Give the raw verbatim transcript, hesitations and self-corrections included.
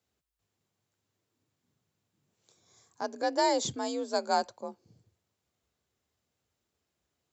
отгадаешь мою загадку